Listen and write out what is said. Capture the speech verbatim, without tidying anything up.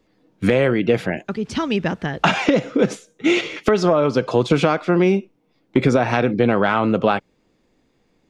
Very different. Okay, tell me about that. It was, first of all, it was a culture shock for me because I hadn't been around the Black